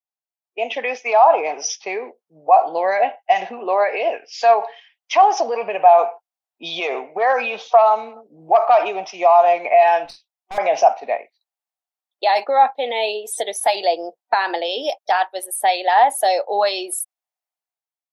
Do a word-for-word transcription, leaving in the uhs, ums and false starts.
introduce the audience to what Laura and who Laura is. So tell us a little bit about you. Where are you from? What got you into yachting? And bring us up to date. Yeah, I grew up in a sort of sailing family. Dad was a sailor, so always